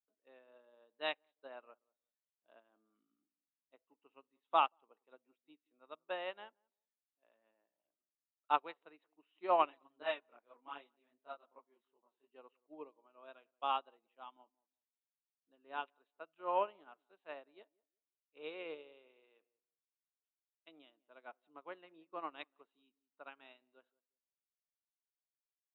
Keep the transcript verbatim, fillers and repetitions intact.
eh, Dexter ehm, è tutto soddisfatto perché la giustizia è andata bene, eh, ha questa discussione con Debra che ormai è diventata proprio il suo passeggero oscuro, come lo era il padre, diciamo, nelle altre stagioni, in altre serie, e, e niente ragazzi, ma quel nemico non è così tremendo,